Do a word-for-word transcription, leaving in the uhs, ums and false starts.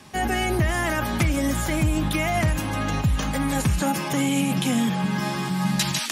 Every night I feel it sinking, and I stop thinking.